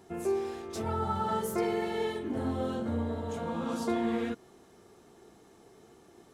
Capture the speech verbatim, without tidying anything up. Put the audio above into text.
Trust in the Lord. Trust in